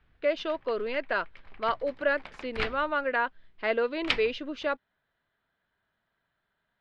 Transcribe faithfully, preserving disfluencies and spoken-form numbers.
सारके शो करूं येता वा उपरांत सिनेमा वांगडा हॅलोवीन वेशभुषा